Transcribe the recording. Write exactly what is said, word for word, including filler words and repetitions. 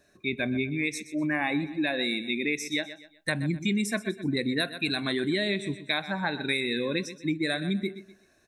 que también es una isla de, de Grecia, también tiene esa peculiaridad que la mayoría de sus casas alrededores literalmente